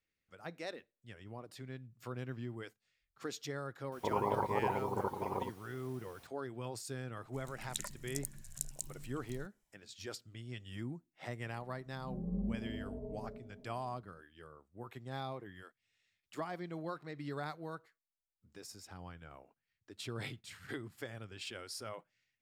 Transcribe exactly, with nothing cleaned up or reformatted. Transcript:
But I get it. You know, you want to tune in for an interview with Chris Jericho or Johnny Gargano or Bobby Roode or Tori Wilson or whoever it happens to be. But if you're here and it's just me and you hanging out right now, whether you're walking the dog or you're working out or you're driving to work, maybe you're at work, this is how I know that you're a true fan of the show. So